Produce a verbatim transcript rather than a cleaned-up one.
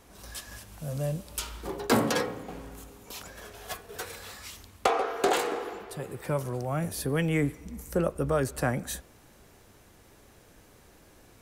And then take the cover away. So when you fill up the both tanks,